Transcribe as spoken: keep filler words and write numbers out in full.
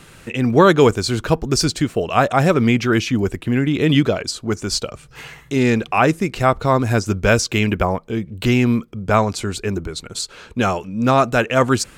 And where I go with this, there's a couple, this is twofold. I, I have a major issue with the community and you guys with this stuff. And I think Capcom has the best game to balance, uh, game balancers in the business. Now, not that every